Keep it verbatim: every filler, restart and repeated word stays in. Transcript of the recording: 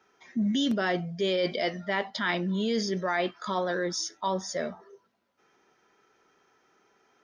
Biba did at that time use bright colors also.